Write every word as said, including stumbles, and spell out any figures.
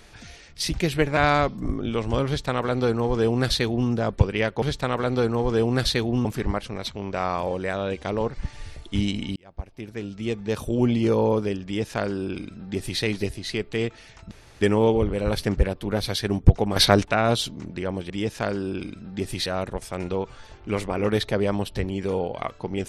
Sí que es verdad, los modelos están hablando de nuevo de una segunda, podría, están hablando de nuevo de una segunda, confirmarse una segunda oleada de calor y, y a partir del diez de julio, del diez al dieciséis, diecisiete, de nuevo volverán las temperaturas a ser un poco más altas, digamos diez al dieciséis, rozando los valores que habíamos tenido a comienzos